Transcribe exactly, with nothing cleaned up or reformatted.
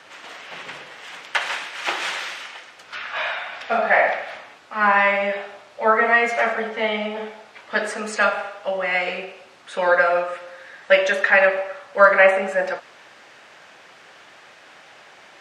Okay, I organized everything, put some stuff away, sort of, like just kind of organize things into